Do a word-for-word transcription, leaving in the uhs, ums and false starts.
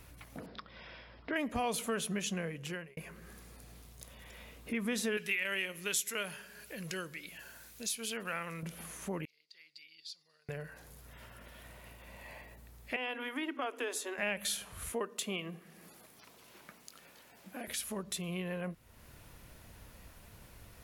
During Paul's first missionary journey, he visited the area of Lystra and Derbe. This was around forty-eight A D, somewhere in there. And we read about this in Acts fourteen. Acts fourteen, and